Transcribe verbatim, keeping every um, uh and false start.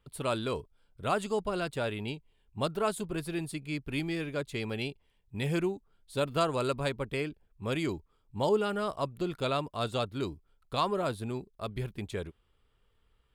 సంవత్సరాల్లో రాజగోపాలాచారిని మద్రాసు ప్రెసిడెన్సీకి ప్రీమియర్గా చేయమని నెహ్రూ, సర్దార్ వల్లభాయ్ పటేల్ మరియు మౌలానా అబుల్ కలాం ఆజాద్లు కామరాజ్ను అభ్యర్థించారు.